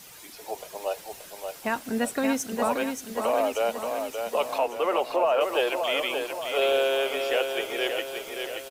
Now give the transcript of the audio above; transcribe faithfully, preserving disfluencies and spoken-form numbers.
Ja, men det skal vi huske på. Da, er det, da kan det vel også være at dere blir ringt uh, hvis jeg trenger replikk.